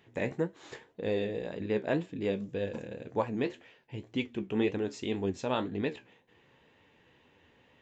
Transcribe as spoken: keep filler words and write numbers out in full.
بتاعتنا آه اللي هي ب ألف، اللي هي بواحد متر، هيديك تلتمية تمانية وتسعين فاصلة سبعة ملم.